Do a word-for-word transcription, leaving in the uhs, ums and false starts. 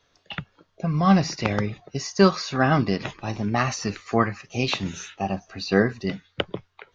The monastery is still surrounded by the massive fortifications that have preserved it.